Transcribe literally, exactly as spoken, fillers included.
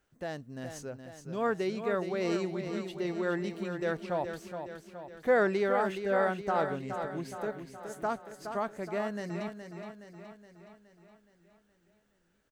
tenderness, nor the eager way with which they were licking their chops. Curly rushed their antagonist, who stuck, stuck, struck again and leaped.